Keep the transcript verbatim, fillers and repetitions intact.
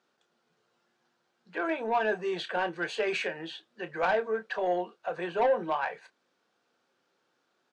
During one of these conversations, the driver told of his own life.